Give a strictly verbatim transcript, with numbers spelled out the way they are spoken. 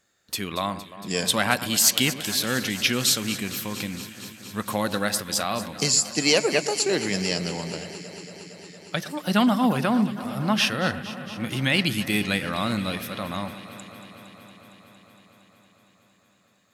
too long. Yeah. So I had he skipped the surgery just so he could fucking record the rest of his album. Is did he ever get that surgery in the end? I wonder. I don't. I don't know. I don't. I'm not sure. He maybe he did later on in life. I don't know.